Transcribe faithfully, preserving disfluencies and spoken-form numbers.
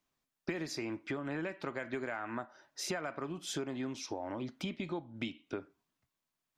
Per esempio, nell'elettrocardiogramma si ha la produzione di un suono, il tipico beep.